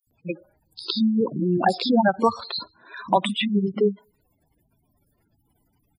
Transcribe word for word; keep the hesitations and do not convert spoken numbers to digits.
mais qui, à qui on apporte en toute humilité.